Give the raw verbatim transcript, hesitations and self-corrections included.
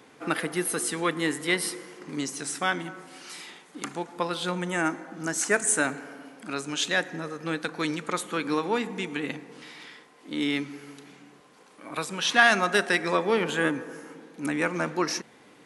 находиться сегодня здесь вместе с вами. И Бог положил меня на сердце размышлять над одной такой непростой главой в Библии. И размышляя над этой главой уже, наверное, больше